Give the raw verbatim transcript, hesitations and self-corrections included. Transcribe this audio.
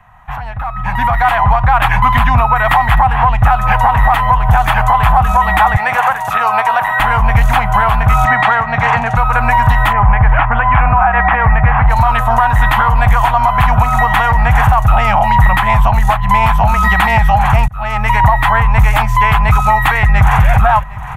Saying copy, leave I got it, who I got it. Look at you know where to find me, probably rolling Cali. Probably, probably rolling Cali. Probably, probably rolling Cali. Nigga, better chill, nigga, like a real nigga. You ain't real, nigga, keep it real, nigga. In the field with them niggas get killed, nigga. Really, you don't know how that feel, nigga. But your money from round is a drill, nigga. All I'ma be you when you a lil, nigga. Stop playing, homie, for them bands, homie. Rock your mans, homie, and your mans, homie. Ain't playing, nigga, about bread, nigga. Ain't scared, nigga, won't fit, nigga. Loud, nigga.